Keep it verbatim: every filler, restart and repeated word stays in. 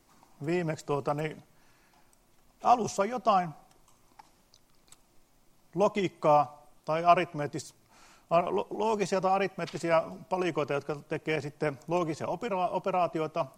viimeksi tuota, niin alussa jotain logiikkaa tai aritmeettista, loogisia tai aritmeettisia palikoita, jotka tekee sitten loogisia operaatioita,